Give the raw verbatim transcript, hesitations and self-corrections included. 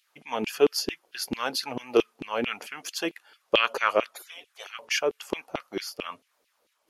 neunzehnhundertsiebenundvierzig bis neunzehnhundertneunundfünfzig war Karachi die Hauptstadt von Pakistan.